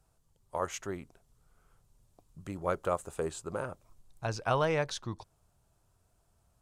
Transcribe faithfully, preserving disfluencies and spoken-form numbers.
our street be wiped off the face of the map. As L A X grew